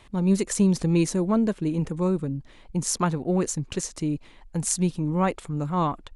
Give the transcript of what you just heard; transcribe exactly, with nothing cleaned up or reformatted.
My music seems to me so wonderfully interwoven, in spite of all its simplicity and speaking right from the heart.